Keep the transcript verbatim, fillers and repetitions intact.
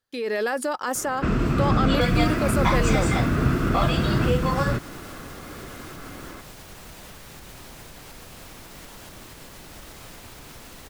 केरला जो आसा तो आमी टूर कसो केल्लो.